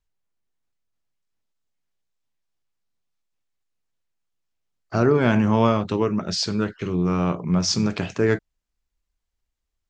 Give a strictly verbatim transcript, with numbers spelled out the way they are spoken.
حلو، يعني هو يعتبر مقسم لك ال- مقسم لك احتياجك